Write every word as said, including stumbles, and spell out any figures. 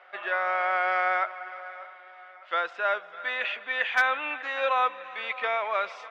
فسبح بحمد ربك واستغفر